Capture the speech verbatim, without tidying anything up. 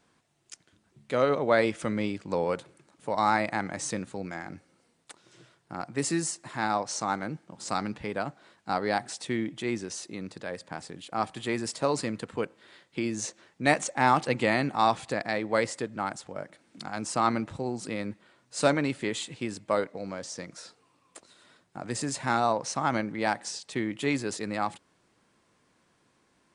Go away from me, Lord, for I am a sinful man. Uh, this is how Simon, or Simon Peter, uh, reacts to Jesus in today's passage. After Jesus tells him to put his nets out again after a wasted night's work, and Simon pulls in so many fish his boat almost sinks. Uh, this is how Simon reacts to Jesus in the afternoon.